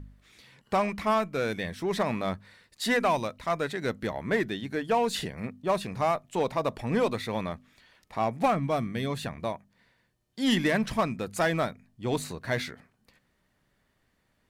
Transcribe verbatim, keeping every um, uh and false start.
当他的脸书上呢接到了他的这个表妹的一个邀请，邀请他做他的朋友的时候呢，他万万没有想到，一连串的灾难由此开始。